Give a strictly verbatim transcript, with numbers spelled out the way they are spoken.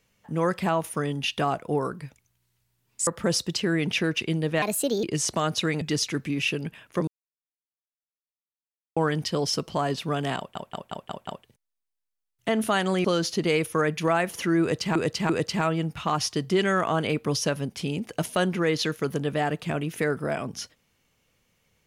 nor cal fringe dot org. A Presbyterian Church in Nevada City is sponsoring distribution from or until supplies run out, out, out, out, out, out. And finally, closed today for a drive-through Ita- Ita- Italian pasta dinner on April seventeenth, a fundraiser for the Nevada County Fairgrounds.